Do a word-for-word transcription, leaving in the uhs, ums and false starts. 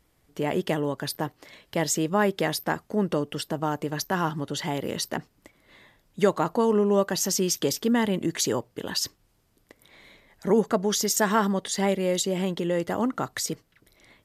ikäluokasta kärsii vaikeasta kuntoutusta vaativasta hahmotushäiriöstä. Joka koululuokassa siis keskimäärin yksi oppilas. Ruuhkabussissa hahmotushäiriöisiä henkilöitä on kaksi.